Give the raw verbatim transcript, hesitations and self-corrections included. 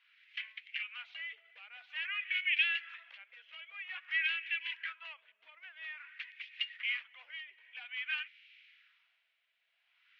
Yo nací para ser un caminante, también soy muy aspirante buscando mi porvenir y escogí la vida.